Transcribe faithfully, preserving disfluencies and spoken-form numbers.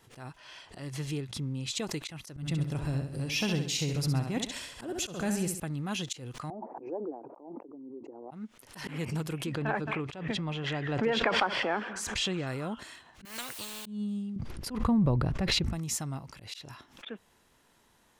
w wielkim mieście. O tej książce będziemy trochę szerzej dzisiaj rozmawiać, ale przy okazji jest pani marzycielką, żeglarką, czego nie wiedziałam. Jedno drugiego nie wyklucza. Być może żagle też sprzyjają. No i córką Boga, tak się pani sama określa.